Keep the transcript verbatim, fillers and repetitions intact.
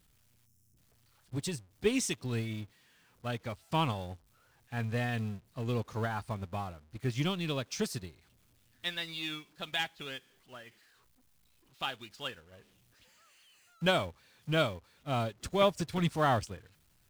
which is basically like a funnel and then a little carafe on the bottom because you don't need electricity. And then you come back to it like five weeks later, right? No, no, uh, twelve to twenty-four hours later.